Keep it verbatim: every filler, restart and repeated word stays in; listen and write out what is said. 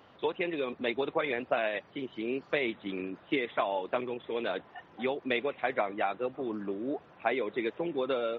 昨天这个美国的官员在进行背景介绍当中说呢，由美国财长雅各布卢，还有这个中国的